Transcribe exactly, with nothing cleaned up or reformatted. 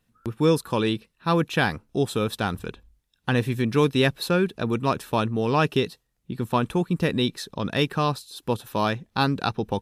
with Will's colleague Howard Chang, also of Stanford. And if you've enjoyed the episode and would like to find more like it, you can find Talking Techniques on Acast, Spotify and Apple Podcasts.